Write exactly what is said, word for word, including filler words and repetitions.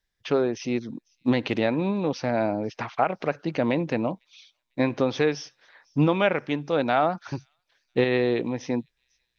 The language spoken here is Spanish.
hecho de decir, me querían, o sea, estafar prácticamente, ¿no? Entonces, no me arrepiento de nada. Eh, me siento